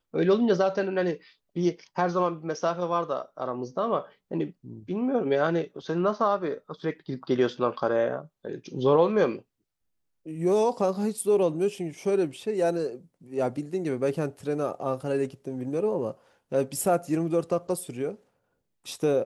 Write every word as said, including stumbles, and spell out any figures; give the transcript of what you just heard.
Öyle olunca zaten hani bir her zaman bir mesafe var da aramızda ama hani bilmiyorum yani sen nasıl abi sürekli gidip geliyorsun Ankara'ya ya? Hani çok zor olmuyor mu? Yok kanka hiç zor olmuyor çünkü şöyle bir şey yani ya bildiğin gibi belki hani trene Ankara'ya gittim bilmiyorum ama yani bir saat yirmi dört dakika sürüyor. İşte